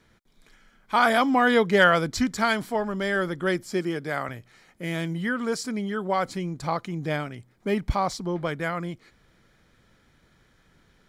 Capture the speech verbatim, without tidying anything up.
Hi, I'm Mario Guerra, the two-time former mayor of the great city of Downey. And you're listening, you're watching Talking Downey, made possible by Downey.